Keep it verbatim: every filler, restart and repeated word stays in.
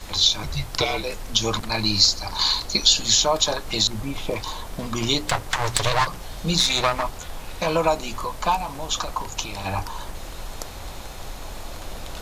di tale giornalista che sui social esibisce un biglietto a quattro, mi girano e allora dico: cara mosca cocchiera,